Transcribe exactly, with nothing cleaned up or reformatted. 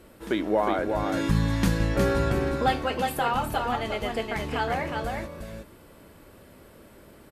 feet wide. Feet wide. Like what you like saw, someone in a different, different color. color.